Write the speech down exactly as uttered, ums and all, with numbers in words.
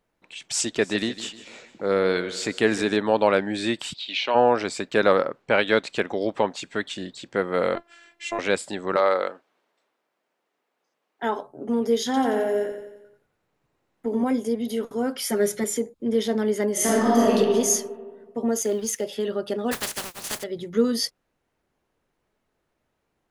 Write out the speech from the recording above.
psychédélique. Euh, c'est quels éléments dans la musique qui changent et c'est quelle euh, période, quel groupe un petit peu qui, qui peuvent euh, changer à ce niveau-là. euh. Alors, bon, déjà, euh, pour moi, le début du rock, ça va se passer déjà dans les années cinquante avec Elvis. Pour moi, c'est Elvis qui a créé le rock and roll parce qu'avant ça, t'avais du blues,